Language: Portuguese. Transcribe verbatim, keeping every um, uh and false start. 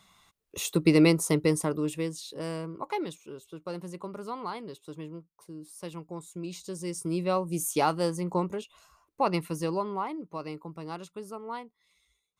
Estupidamente, sem pensar duas vezes, hã, ok, mas as pessoas podem fazer compras online, as pessoas mesmo que sejam consumistas a esse nível, viciadas em compras, podem fazê-lo online, podem acompanhar as coisas online.